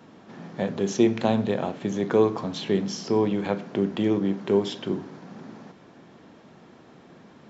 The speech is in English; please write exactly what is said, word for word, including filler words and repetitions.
At the same time there are physical constraints, so you have to deal with those too.